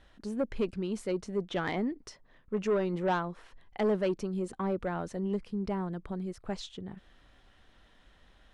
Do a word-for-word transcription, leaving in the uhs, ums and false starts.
does the pygmy say to the giant?" rejoined Ralph, elevating his eyebrows and looking down upon his questioner.